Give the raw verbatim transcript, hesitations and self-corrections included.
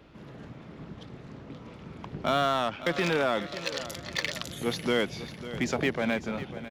Ah, dirt in the dog. Just dirt. Piece of paper in it, you know.